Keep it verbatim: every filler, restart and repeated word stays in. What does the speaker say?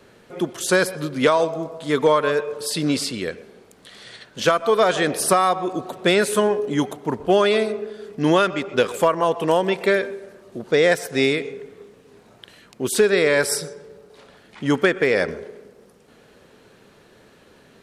do processo de diálogo que agora se inicia. Já toda a gente sabe o que pensam e o que propõem no âmbito da reforma autonómica o P S D, o C D S e o P P M.